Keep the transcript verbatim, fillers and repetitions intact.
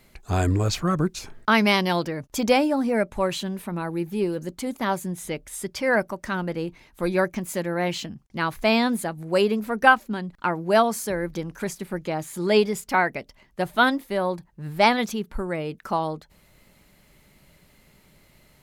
I'm Les Roberts. I'm Ann Elder. Today you'll hear a portion from our review of the two thousand six satirical comedy For Your Consideration. Now, fans of Waiting for Guffman are well served in Christopher Guest's latest target, the fun-filled vanity parade called